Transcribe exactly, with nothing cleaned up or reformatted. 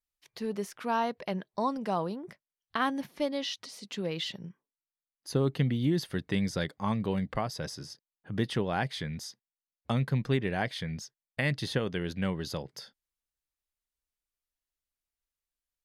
to describe an ongoing, unfinished situation. So it can be used for things like ongoing processes, habitual actions, uncompleted actions, and to show there is no result.